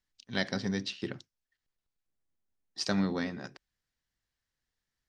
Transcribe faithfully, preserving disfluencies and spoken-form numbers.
La canción de Chihiro. Está muy buena.